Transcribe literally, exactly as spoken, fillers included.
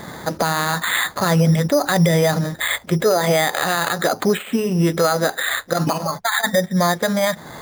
apa klien itu ada yang gitulah ya, eee, agak pushy gitu, agak gampang marah dan semacamnya.